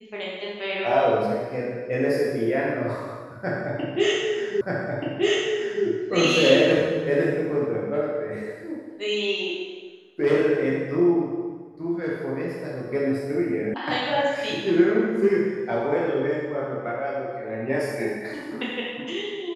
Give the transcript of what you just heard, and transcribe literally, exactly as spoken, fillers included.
diferente, Ah, pero o sea que él él es el villano. O sea, él es sí, él es tu contraparte. sí, Pero, eh, tú tú reforestas lo que él destruye. algo así. Y luego sí: "Abuelo, vengo a reparar lo que dañaste".